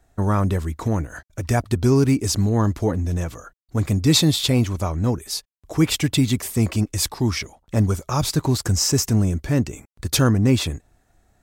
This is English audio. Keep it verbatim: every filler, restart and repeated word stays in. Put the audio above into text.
around every corner, adaptability is more important than ever. When conditions change without notice, quick strategic thinking is crucial. And with obstacles consistently impending, determination